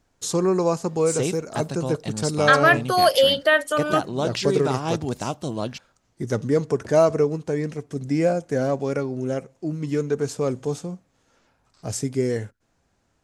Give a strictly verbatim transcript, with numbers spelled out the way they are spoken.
solo lo vas a poder Safe, hacer antes de escuchar la... la y también por cada pregunta bien respondida te vas a poder acumular un millón de pesos al pozo. Así que